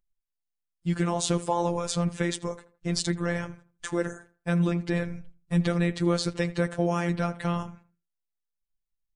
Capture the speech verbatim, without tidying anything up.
You can also follow us on Facebook, Instagram, Twitter, and LinkedIn, and donate to us at think tech hawaii dot com.